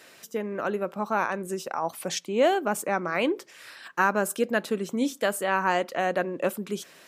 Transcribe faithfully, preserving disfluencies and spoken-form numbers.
den Oliver Pocher an sich auch verstehe, was er meint. Aber es geht natürlich nicht, dass er halt äh, dann öffentlich